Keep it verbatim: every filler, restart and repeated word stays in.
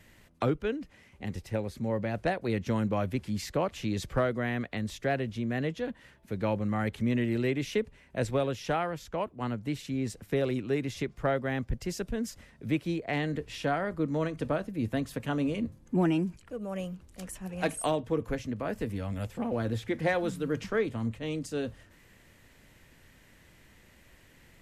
opened. And to tell us more about that, we are joined by Vicky Scott. She is Program and Strategy Manager for Goulburn Murray Community Leadership, as well as Shara Scott, one of this year's Fairlie Leadership Program participants. Vicky and Shara, good morning to both of you. Thanks for coming in. Morning. Good morning. Thanks for having us. I'll put a question to both of you. I'm going to throw away the script. How was the retreat? I'm keen to...